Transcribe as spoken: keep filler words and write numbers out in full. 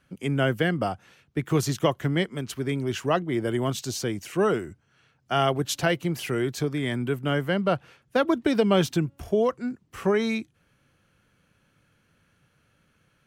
in November because he's got commitments with English rugby that he wants to see through, uh, which take him through till the end of November. That would be the most important pre-